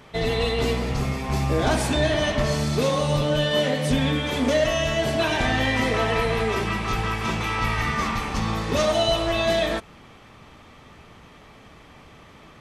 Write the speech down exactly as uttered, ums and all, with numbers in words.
I said, glory to his name. Glory.